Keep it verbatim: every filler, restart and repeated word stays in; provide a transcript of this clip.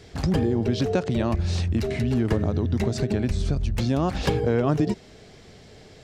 poulet, aux végétariens, et puis euh, voilà, de, de quoi se régaler, de se faire du bien. Euh, un délit